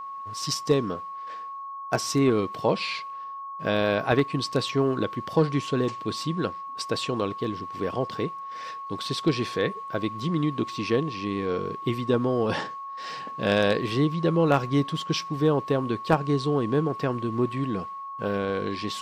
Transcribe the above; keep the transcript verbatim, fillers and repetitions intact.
système assez euh, proche, euh, avec une station la plus proche du soleil possible, station dans laquelle je pouvais rentrer. Donc c'est ce que j'ai fait. Avec dix minutes d'oxygène, j'ai euh, évidemment... Euh, Euh, j'ai évidemment largué tout ce que je pouvais en termes de cargaison et même en termes de modules. Euh, j'ai